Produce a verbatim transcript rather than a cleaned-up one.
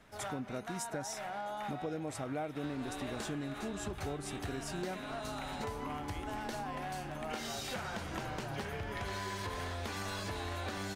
Contratistas. No podemos hablar de una investigación en curso por secrecía.